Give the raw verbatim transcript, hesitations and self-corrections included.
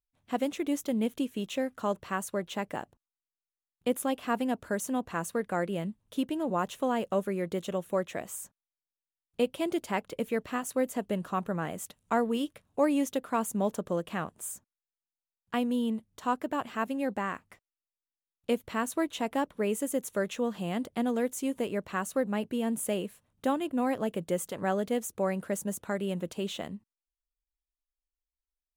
have introduced a nifty feature called Password Checkup. It's like having a personal password guardian, keeping a watchful eye over your digital fortress. It can detect if your passwords have been compromised, are weak, or used across multiple accounts. I mean, talk about having your back. If Password Checkup raises its virtual hand and alerts you that your password might be unsafe, don't ignore it like a distant relative's boring Christmas party invitation.